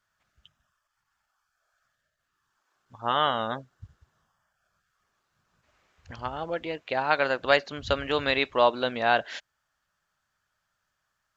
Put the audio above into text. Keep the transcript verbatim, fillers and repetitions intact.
हाँ हाँ, बट यार क्या कर सकते हो भाई, तुम समझो मेरी प्रॉब्लम यार।